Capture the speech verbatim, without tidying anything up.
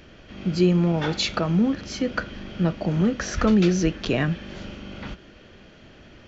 дюймовочка мультик на кумыкском языке